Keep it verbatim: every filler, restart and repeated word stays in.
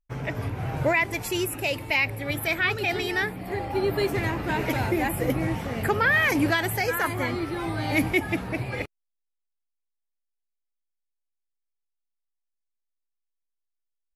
We're at the Cheesecake Factory. Say hi, Kaylina. Can you please turn off crop top? That's what you're saying. Come on, you gotta say hi, something. How you doing?